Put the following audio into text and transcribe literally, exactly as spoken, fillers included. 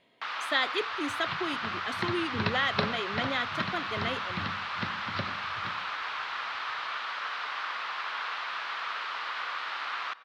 sa ƴetti sappo e ɗiɗi a sowi ɗum laaɓi nayi maña capanɗe nayi e ma